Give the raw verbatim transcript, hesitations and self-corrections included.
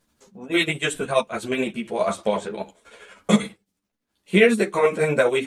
really just to help as many people as possible. Here's the content that we